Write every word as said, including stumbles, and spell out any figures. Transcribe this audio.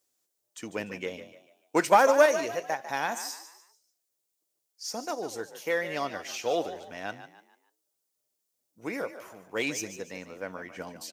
to win the game. Which, by the way, you hit that pass, Sun Devils are carrying you on their shoulders, man. We are praising the name of Emory Jones.